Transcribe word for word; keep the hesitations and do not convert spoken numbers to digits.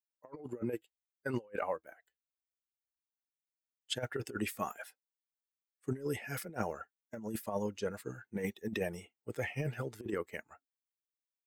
Arnold Rudnick and Lloyd Auerbach. Chapter thirty-five. For nearly half an hour, Emily followed Jennifer, Nate, and Danny with a handheld video camera.